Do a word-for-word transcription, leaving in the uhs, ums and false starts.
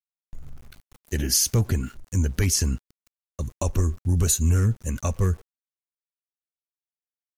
It is spoken in the basin of Upper Rubas Nur and Upper